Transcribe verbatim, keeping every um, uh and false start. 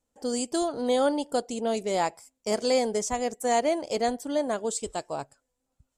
ditu neonikotinoideak, erleen desagertzearen erantzule nagusietakoak.